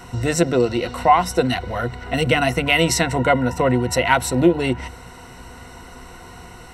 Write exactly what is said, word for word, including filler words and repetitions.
visibility across the network. And again, I think any central government authority would say absolutely.